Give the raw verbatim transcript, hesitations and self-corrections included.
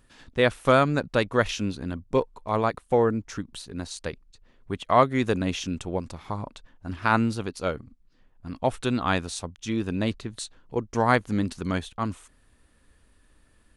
They affirm that digressions in a book are like foreign troops in a state, which argue the nation to want a heart and hands of its own, and often either subdue the natives or drive them into the most unf